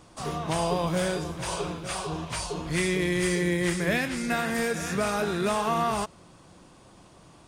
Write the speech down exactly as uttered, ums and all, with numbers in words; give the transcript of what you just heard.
ما حزب ان حزب الله